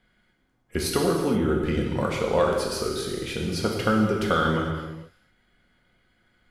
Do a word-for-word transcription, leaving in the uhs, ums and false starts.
Historical European martial arts associations have termed the term